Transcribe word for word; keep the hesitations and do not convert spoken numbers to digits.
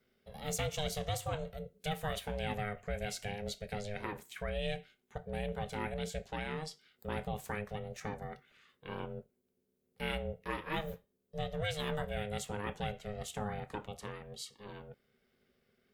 Essentially, so this one differs from the other previous games because you have three main protagonists you play as, Michael, Franklin, and Trevor. Um, and I, I've, the, the reason I'm reviewing this one, I played through the story a couple of times. Um,